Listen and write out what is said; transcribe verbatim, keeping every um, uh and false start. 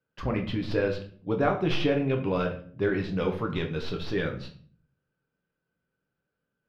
twenty-two says, "Without the shedding of blood, there is no forgiveness of sins."